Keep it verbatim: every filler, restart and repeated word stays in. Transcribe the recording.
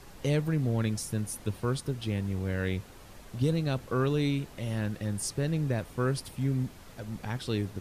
every morning since the first of January, getting up early and, and spending that first few, actually the